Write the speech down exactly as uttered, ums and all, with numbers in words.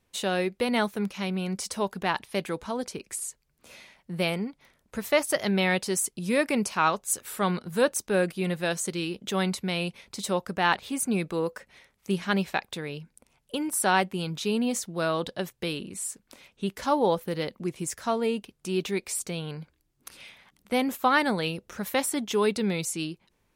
Show, Ben Eltham came in to talk about federal politics. Then, Professor Emeritus Jürgen Tautz from Würzburg University joined me to talk about his new book, The Honey Factory, Inside the Ingenious World of Bees. He co-authored it with his colleague Diederik Steen. Then finally, Professor Joy Demussy